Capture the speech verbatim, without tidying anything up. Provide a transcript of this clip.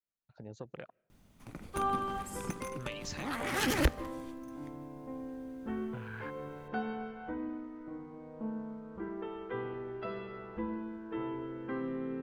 肯定做不了。没才好。